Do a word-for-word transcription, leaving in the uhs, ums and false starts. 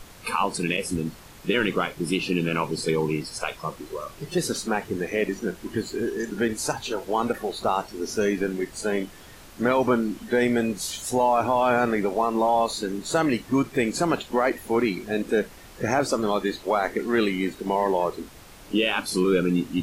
Carlton and Essendon, they're in a great position, and then obviously all the interstate clubs as well. It's just a smack in the head, isn't it? Because it's been such a wonderful start to the season. We've seen Melbourne Demons fly high, only the one loss, and so many good things, so much great footy, and to, to have something like this whack, it really is demoralising. Yeah, absolutely. I mean, you, you